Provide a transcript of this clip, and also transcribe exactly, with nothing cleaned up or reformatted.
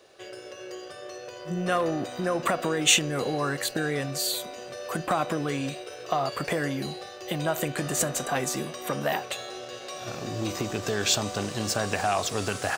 no no preparation or experience could properly uh, prepare you, and nothing could desensitize you from that. Uh, we think that there's something inside the house, or that the